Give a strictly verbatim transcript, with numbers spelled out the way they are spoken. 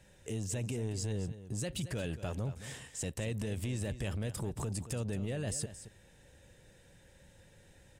Zapicole, pardon. Cette aide vise à permettre aux producteurs de miel à se...